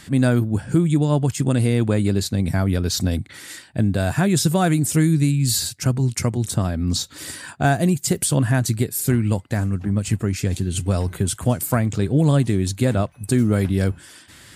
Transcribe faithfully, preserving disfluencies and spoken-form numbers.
Let me know who you are, what you want to hear, where you're listening, how you're listening, and uh, how you're surviving through these troubled, troubled times. Uh, any tips on how to get through lockdown would be much appreciated as well, because quite frankly, all I do is get up, do radio,